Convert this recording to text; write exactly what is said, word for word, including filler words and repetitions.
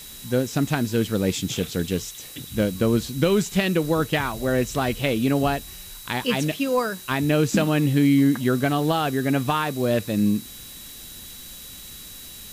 those, sometimes those relationships are just the, those those tend to work out where it's like, hey, you know what? I, it's I kn- pure. I know someone who you, you're gonna love, you're gonna vibe with, and